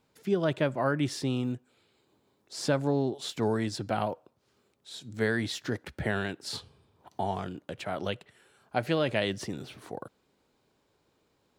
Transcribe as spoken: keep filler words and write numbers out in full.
feel like I've already seen several stories about very strict parents on a child. Like, I feel like I had seen this before.